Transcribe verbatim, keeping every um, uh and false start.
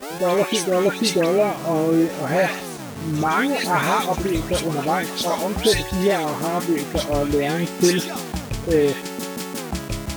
gøre ti dollar og, og have mange aha-oplevelser undervejs, og omsætte de her aha-oplevelser og læring til øh,